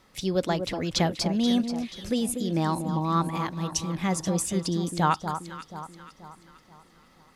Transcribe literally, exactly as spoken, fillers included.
If you would like to reach out to me, please email mom at my teen has O C D dot com.